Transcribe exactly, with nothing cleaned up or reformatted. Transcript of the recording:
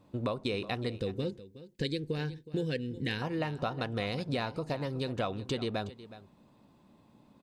bảo vệ an ninh Tổ quốc. Thời gian qua, mô hình đã lan tỏa mạnh mẽ và có khả năng nhân rộng trên địa bàn.